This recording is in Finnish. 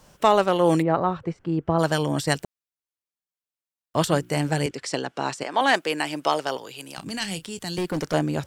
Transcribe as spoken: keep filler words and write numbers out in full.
palveluun ja Lahti-ski-palveluun sieltä osoitteen välityksellä pääsee molempiin näihin palveluihin. Ja minä hei kiitän liikuntatoimijohtaja